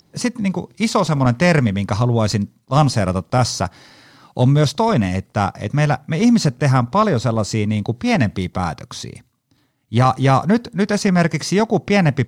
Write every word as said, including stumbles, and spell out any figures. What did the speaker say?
sitten niin kuin iso semmoinen termi, minkä haluaisin lanseerata tässä, on myös toinen, että, että meillä, me ihmiset tehdään paljon sellaisia niin kuin pienempiä päätöksiä. Ja, ja nyt, nyt esimerkiksi joku pienempi